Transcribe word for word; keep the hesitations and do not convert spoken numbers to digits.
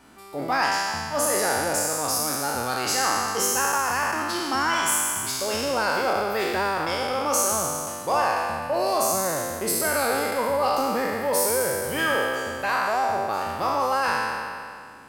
Compadre, você já viu as promoções lá do Varejão? Está barato demais! Estou indo lá, viu? Aproveitar a minha promoção. Bora! Ô Zé, espera aí que eu vou lá também com você, viu? Tá bom, compadre, vamos lá!